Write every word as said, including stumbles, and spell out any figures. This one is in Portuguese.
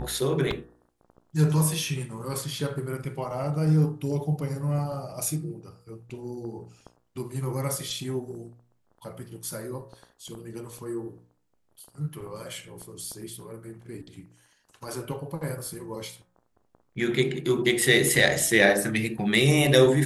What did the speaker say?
sobre? Eu tô assistindo. Eu assisti a primeira temporada e eu tô acompanhando a, a segunda. Eu tô domingo agora assisti o, o capítulo que saiu. Se eu não me engano, foi o quinto, eu acho, ou foi o sexto, agora eu me perdi. Mas eu tô acompanhando, sim, eu gosto. E o que, que- o que que você você- você- você me recomenda? Eu ouvi